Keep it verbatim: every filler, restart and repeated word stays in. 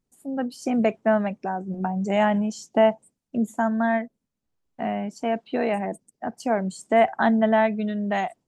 Aslında bir şeyin beklememek lazım bence. Yani işte insanlar e, şey yapıyor ya hep atıyorum işte anneler gününde